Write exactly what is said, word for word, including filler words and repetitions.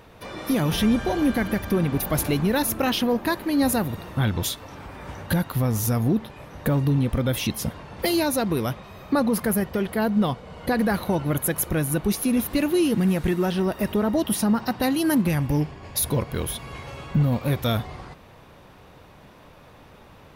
Я уж и не помню, когда кто-нибудь в последний раз спрашивал, как меня зовут. Альбус, как вас зовут, колдунья-продавщица? Я забыла. Могу сказать только одно. Когда Хогвартс-экспресс запустили впервые, мне предложила эту работу сама Аталина Гэмбл. Скорпиус. Но это...